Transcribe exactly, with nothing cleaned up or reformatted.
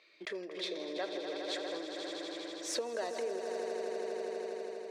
Tundu kyenda ku buli kikumi so ng'ate